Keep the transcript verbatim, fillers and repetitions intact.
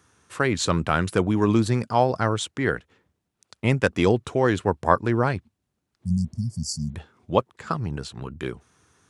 afraid sometimes that we were losing all our spirit, and that the old Tories were partly right. And they prophesied what communism would do.